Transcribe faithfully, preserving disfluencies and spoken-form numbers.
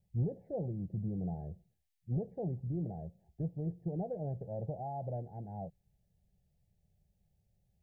literally to demonize. Literally to demonize. This links to another Atlantic article. Ah, but I'm, I'm out.